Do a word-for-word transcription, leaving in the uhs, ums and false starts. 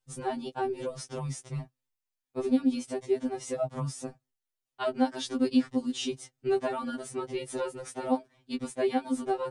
знаний о мироустройстве. В нем есть ответы на все вопросы. Однако, чтобы их получить, на Таро надо смотреть с разных сторон и постоянно задавать